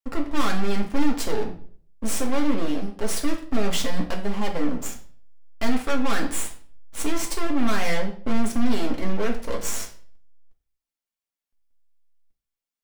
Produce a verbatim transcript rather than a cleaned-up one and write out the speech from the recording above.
Look upon the infinitude, the solidity, the swift motion of the heavens, and for once cease to admire things mean and worthless.